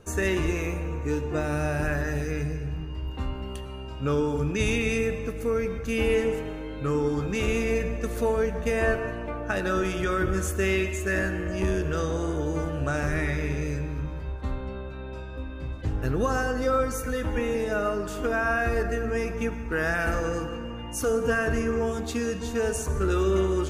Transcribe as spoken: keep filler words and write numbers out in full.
saying goodbye. No need to forgive, no need to forget. I know your mistakes and you know mine. And while you're sleeping, I'll try to make you proud. So daddy, won't you just close